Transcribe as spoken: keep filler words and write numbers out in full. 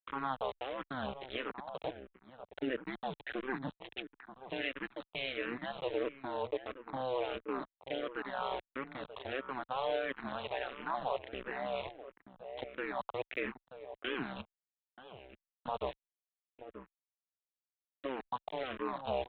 하나 나오는 이해가 되거든. 근데 그걸 우리 솔직히 연습도 그렇고 똑같고 친구들이랑 그렇게 계획을 쌓을 경향이 많이 안 나온 것 같은데 갑자기 그렇게 응 맞아 맞아 또 아까는 그 어